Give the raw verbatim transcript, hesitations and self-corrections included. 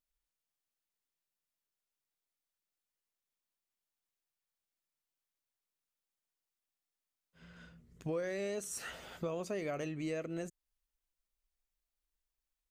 Pues vamos a llegar el viernes.